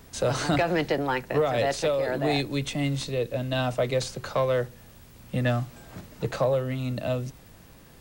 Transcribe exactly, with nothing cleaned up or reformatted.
So the government didn't like that, right. so that took care of that. We, we changed it enough. I guess the color, you know, the coloring of